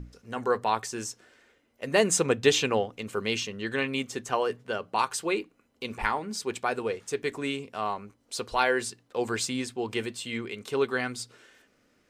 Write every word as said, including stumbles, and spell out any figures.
number of boxes, and then some additional information. You're going to need to tell it the box weight in pounds, which, by the way, typically um, suppliers overseas will give it to you in kilograms.